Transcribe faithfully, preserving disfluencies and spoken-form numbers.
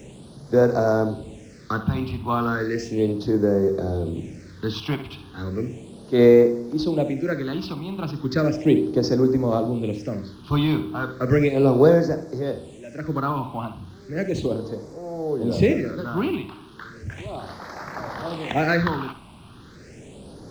that um, I painted while I listening to the um, the Stripped album. Que hizo una pintura que la hizo mientras escuchaba Stripped, que es el último álbum de los Stones. For you, I, I bring it along. Where is that? Here. La trajo para vos, Juan. Mira qué suerte. Oh, ¿en serio? No. Really? Wow. I, I hold it.